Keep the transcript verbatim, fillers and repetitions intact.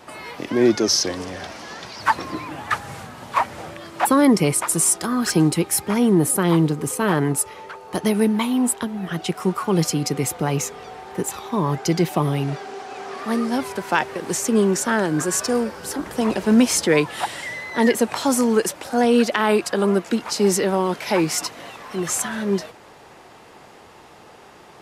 It really does sing, yeah. Scientists are starting to explain the sound of the sands, but there remains a magical quality to this place that's hard to define. I love the fact that the singing sands are still something of a mystery, and it's a puzzle that's played out along the beaches of our coast in the sand.